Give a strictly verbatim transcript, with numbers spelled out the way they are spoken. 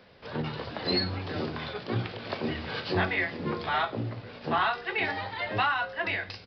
Here we go. Come here. Bob. Bob, come here. Bob, come here.